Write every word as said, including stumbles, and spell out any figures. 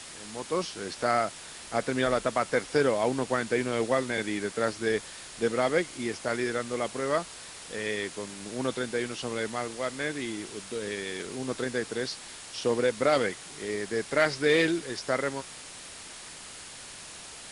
en motos. Está, ha terminado la etapa tercero a uno cuarenta y uno de Wallner y detrás de, de Brabec, y está liderando la prueba eh, con uno treinta y uno sobre Mark Wallner y eh, uno treinta y tres sobre Brabec. Eh, detrás de él está remontando